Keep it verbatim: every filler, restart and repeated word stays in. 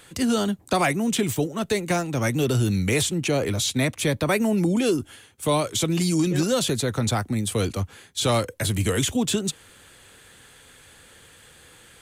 Der var ikke nogen telefoner dengang, der var ikke noget, der hed Messenger eller Snapchat. Der var ikke nogen mulighed for sådan lige uden ja. videre at sætte sig i kontakt med ens forældre. Så altså, vi kan jo ikke skrue tiden.